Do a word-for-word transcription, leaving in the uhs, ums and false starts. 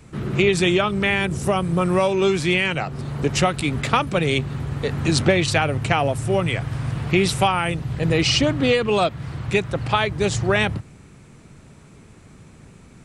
He is a young man from Monroe, Louisiana. The trucking company is based out of California. He's fine, and they should be able to get the Pike, this ramp